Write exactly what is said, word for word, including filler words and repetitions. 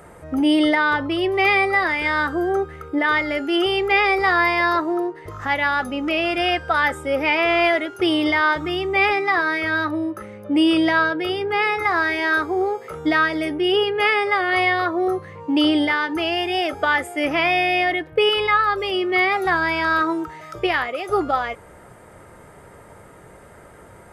नीला भी मैं लाया हूँ, लाल भी मैं लाया हूँ, हरा भी मेरे पास है और पीला भी मैं लाया हूँ। नीला भी मैं लाया हूँ, लाल भी मैं लाया हूँ, नीला मेरे पास है और पीला भी मैं लाया हूँ। प्यारे गुब्बारे